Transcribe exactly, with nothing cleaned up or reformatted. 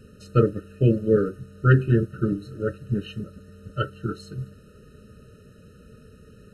instead of a full word greatly improves recognition accuracy.